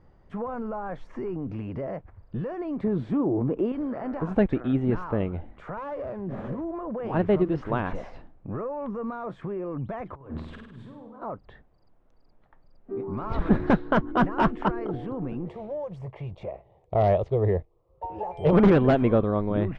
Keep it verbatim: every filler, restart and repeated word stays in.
One last thing, leader. Learning to zoom in and out. This is like the easiest now, thing. Try and zoom away. Why did they do this the last? Roll the mouse wheel backwards. Zoom out. Marvelous. Now try zooming towards the creature. Alright, let's go over here. It wouldn't even let me go the wrong way.